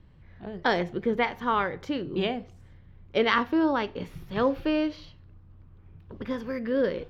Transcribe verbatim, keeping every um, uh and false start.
us. us because that's hard too. Yes. And I feel like it's selfish because we're good.